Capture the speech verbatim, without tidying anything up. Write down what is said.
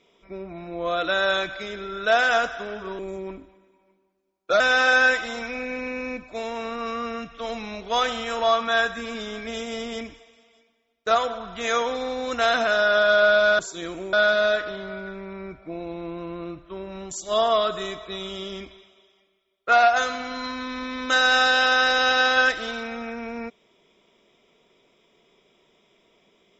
ولكن لا تبصرون فإن كنتم غير مدينين ترجعونها إن كنتم صادقين فأما إن